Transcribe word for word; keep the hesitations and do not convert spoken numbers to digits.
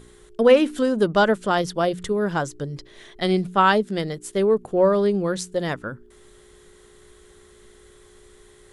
Away flew the butterfly's wife to her husband, and in five minutes they were quarreling worse than ever.